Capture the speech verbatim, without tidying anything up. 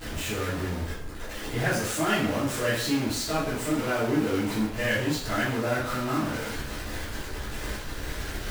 I'm sure I didn't. He has a fine one, for I've seen him stop in front of our window and compare his time with our chronometer.